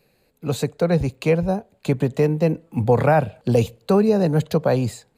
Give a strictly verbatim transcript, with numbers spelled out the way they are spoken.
los sectores de izquierda que pretenden borrar la historia de nuestro país,